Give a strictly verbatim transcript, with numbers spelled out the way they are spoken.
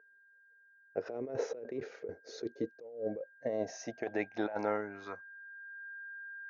Ramassarif, ceux qui tombent ainsi que des glaneuses.